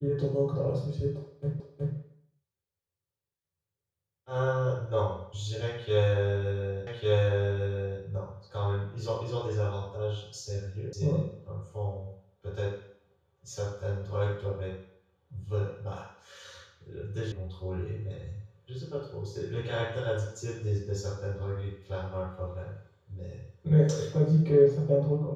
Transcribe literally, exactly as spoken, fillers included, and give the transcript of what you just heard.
Qui est ton oncle dans la société? Euh, non, je dirais que, que non, c'est quand même, ils ont, ils ont des avantages sérieux. Ouais. C'est, dans le fond, peut-être certaines drogues doivent être, v- bah, euh, déjà contrôlées, mais je sais pas trop. C'est, le caractère addictif des- de certaines drogues est clairement un problème. Mais, Mais tu t'as dit que certaines drogues